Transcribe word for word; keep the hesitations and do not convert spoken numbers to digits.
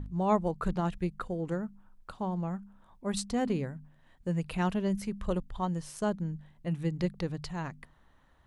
Marble could not be colder, calmer, or steadier than the countenance he put upon this sudden and vindictive attack.